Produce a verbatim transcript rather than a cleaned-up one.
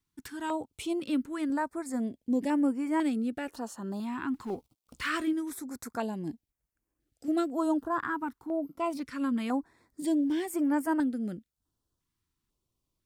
बोथोराव फिन एम्फौ एनलाफोरजों मोगा मोगि जानायनि बाथ्रा साननाया आंखौ थारैनो उसुखुथु खालामो। गुमा गयंफ्रा आबादखौ गाज्रि खालामनायाव जों मा जेंना जानांदोंमोन?